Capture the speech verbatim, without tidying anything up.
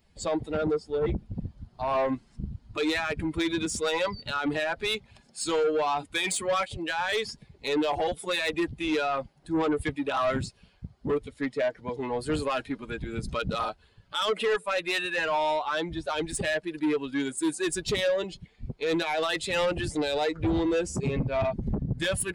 something on this lake. Um, but yeah, I completed the slam, and I'm happy. So uh, thanks for watching, guys, and uh, hopefully I get the uh, two hundred fifty dollars worth of free tackle. Who knows? There's a lot of people that do this, but uh, I don't care if I did it at all. I'm just I'm just happy to be able to do this. It's it's a challenge, and I like challenges, and I like doing this, and uh, definitely